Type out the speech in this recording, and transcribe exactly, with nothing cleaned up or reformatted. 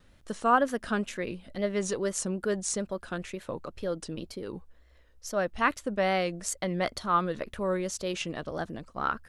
The thought of the country and a visit with some good, simple country folk appealed to me, too. So I packed the bags and met Tom at Victoria Station at eleven o'clock.